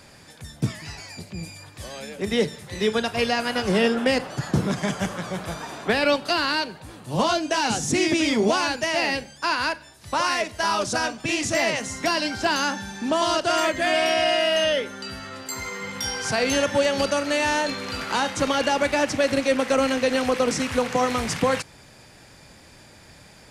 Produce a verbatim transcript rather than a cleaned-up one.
Oh, yeah. Hindi, hindi mo na kailangan ng helmet. Meron kang Honda C B one ten at five thousand pieces galing sa Motor Trade! Sa inyo na po yung motor na yan. At sa mga Dabber Cats, pwede rin kayo magkaroon ng ganyang motorsiklong formang sports.